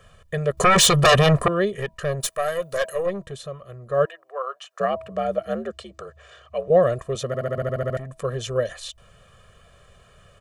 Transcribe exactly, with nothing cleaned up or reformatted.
In the course of that inquiry, it transpired that owing to some unguarded words dropped by the underkeeper, a warrant was about for his arrest.